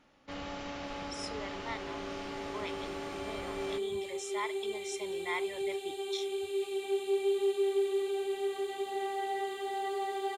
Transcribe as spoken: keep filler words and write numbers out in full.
Su hermano fue el primero en ingresar en el seminario de Vich.